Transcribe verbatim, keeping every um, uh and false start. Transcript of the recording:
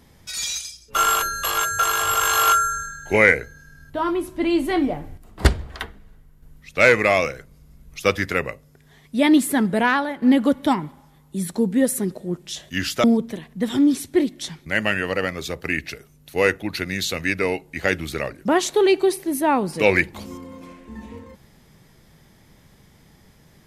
Ko je? Tom iz prizemlja. Šta je, Brale? Šta ti treba? Ja nisam Brale, nego Tom. Izgubio sam kuće. I šta? Unutra, da vam ispričam. Nemam je vremena za priče. Tvoje kuće nisam video i hajdu zdravlje. Baš toliko ste zauzeli? Toliko.